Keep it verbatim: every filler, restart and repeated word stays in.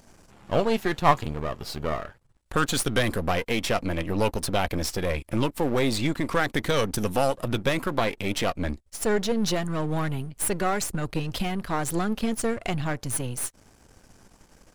Only if you're talking about the cigar. Purchase the Banker by H. Upmann at your local tobacconist today and look for ways you can crack the code to the vault of the Banker by H. Upmann. Surgeon General warning: cigar smoking can cause lung cancer and heart disease.